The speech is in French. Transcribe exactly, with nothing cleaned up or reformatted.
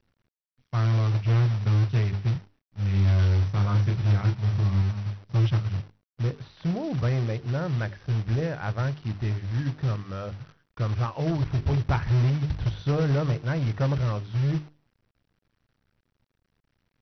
Para John qui a été, mais euh, ça a l'air assez brillant pour s'en charger. Mais Sumo, ben maintenant, Maxime Blais, avant qu'il était vu comme, euh, comme genre, oh, il faut pas y parler, tout ça, là, maintenant, il est comme rendu